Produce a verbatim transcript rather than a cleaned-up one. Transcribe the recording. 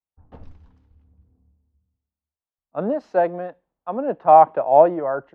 On this segment, I'm going to talk to all you archers